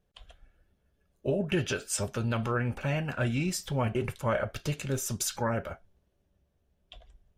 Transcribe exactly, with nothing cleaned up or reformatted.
All digits of the numbering plan are used to identify a particular subscriber.